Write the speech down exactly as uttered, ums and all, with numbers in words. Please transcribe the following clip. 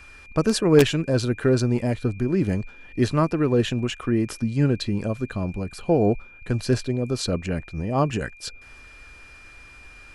But this relation, as it occurs in the act of believing, is not the relation which creates the unity of the complex whole, consisting of the subject and the objects.